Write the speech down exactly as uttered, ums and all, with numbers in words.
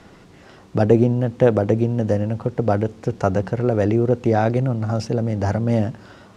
බඩගින්නට බඩගින්න දැනෙනකොට බඩට තද කරලා වැලියුර තියාගෙන උන්වහන්සේලා මේ ධර්මය